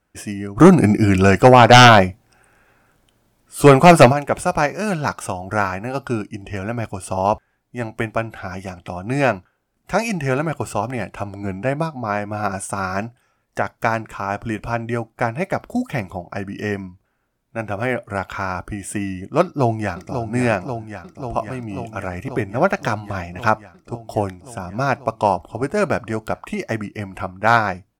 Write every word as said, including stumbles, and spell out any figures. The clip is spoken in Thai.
พี ซี รุ่นอื่นๆเลยก็ว่าได้ส่วนความสัมพันธ์กับซัพพลายเออร์หลักสองรายนั่นก็คือ Intel และ Microsoft ยังเป็นปัญหาอย่างต่อเนื่องทั้ง Intel และ Microsoft เนี่ยทำเงินได้มากมายมหาศาลจากการขายผลิตภัณฑ์เดียวกันให้กับคู่แข่งของ ไอ บี เอ็ม นั่นทำให้ราคา พี ซี ลดลงอย่างต่อเนื่องเพราะไม่มีอะไรที่เป็นนวัตกรรมใหม่นะครับทุกคนสามารถประกอบคอมพิวเตอร์แบบเดียวกับที่ ไอ บี เอ็ม ทำได้